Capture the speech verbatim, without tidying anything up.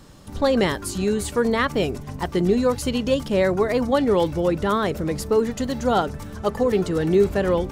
Playmats used for napping at the New York City daycare where a one-year-old boy died from exposure to the drug, according to a new federal